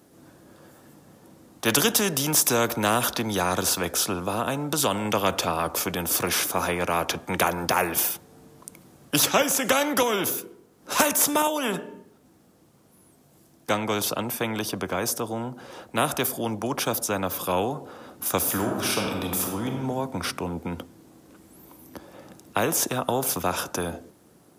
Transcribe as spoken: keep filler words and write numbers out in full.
Der dritte Dienstag nach dem Jahreswechsel war ein besonderer Tag für den frisch verheirateten Gandalf. »Ich heiße Gangolf! Halt's Maul!« Gangolfs anfängliche Begeisterung nach der frohen Botschaft seiner Frau verflog schon in den frühen Morgenstunden. Als er aufwachte,